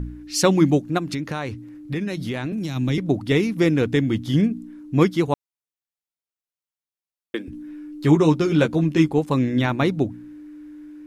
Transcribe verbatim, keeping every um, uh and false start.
Sau mười một năm triển khai, đến nay dự án nhà máy bột giấy vê en tê mười chín mới chỉ hoàn thành. Chủ đầu tư là công ty cổ phần nhà máy bột